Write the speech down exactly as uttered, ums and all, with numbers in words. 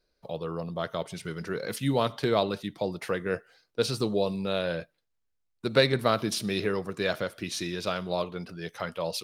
other running back options moving through. If you want to, I'll let you pull the trigger. This is the one, uh, the big advantage to me here over at the F F P C is I'm logged into the account also